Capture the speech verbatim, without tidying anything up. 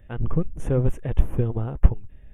an kundenservice at firma punkt